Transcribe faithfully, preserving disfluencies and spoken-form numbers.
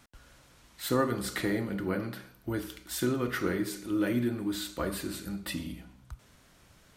Servants came and went with silver trays laden with spices and tea.